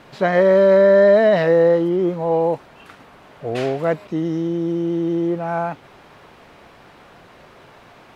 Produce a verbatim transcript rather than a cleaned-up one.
Saingo Ogatina